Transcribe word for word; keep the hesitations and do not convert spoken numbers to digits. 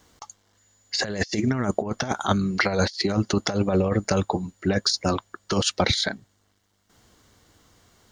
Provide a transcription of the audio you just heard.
Se li assigna una quota amb relació al total valor del complex del dos per cent.